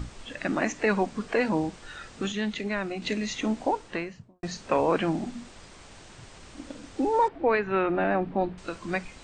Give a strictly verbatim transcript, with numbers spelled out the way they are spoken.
É mais terror por terror. Os de antigamente eles tinham um contexto, uma história, um, uma coisa, né? Um ponto, como é que